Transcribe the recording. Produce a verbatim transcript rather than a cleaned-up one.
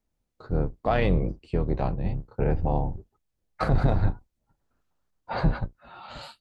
그 까인 기억이 나네. 그래서